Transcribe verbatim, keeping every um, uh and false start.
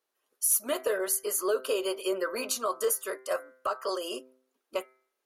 Smithers is located in the Regional District of Buccleuch,